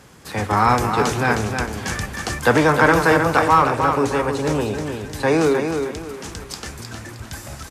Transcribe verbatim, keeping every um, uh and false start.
Saya faham, Encik Ruslan. Tapi kadang-kadang saya pun tak faham kenapa saya macam ni. Saya...